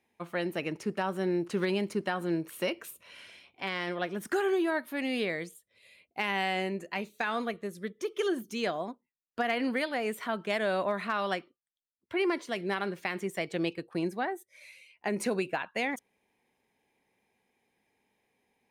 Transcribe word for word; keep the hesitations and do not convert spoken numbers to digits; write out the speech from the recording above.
Friends like in two thousand to ring in two thousand six, and we're like, let's go to New York for New Year's. And I found like this ridiculous deal, but I didn't realize how ghetto or how like pretty much like not on the fancy side Jamaica Queens was until we got there.